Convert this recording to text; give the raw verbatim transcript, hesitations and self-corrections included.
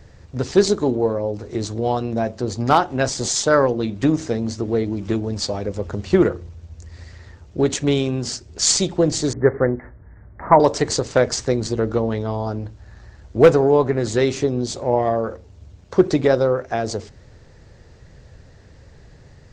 The physical world is one that does not necessarily do things the way we do inside of a computer, which means sequence is different, politics affects things that are going on, whether organizations are put together as a